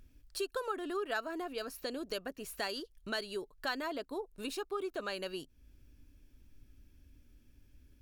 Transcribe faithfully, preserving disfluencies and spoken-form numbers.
చిక్కుముడులు రవాణా వ్యవస్థను దెబ్బతీస్తాయి మరియు కణాలకు విషపూరితమైనవి.